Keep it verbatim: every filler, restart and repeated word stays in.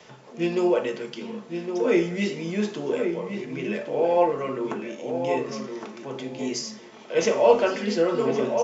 didn't know what they're talking about. So we used we used to airport, we meet like all around the world, like Indians, Portuguese, let's say all countries around the world.